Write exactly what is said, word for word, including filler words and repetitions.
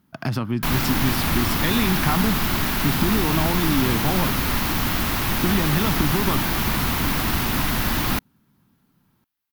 Altså, hvis, hvis, hvis, hvis alle ens kampe bliver spillet under ordentlige øh, forhold, så vil jeg hellere spille fodbold.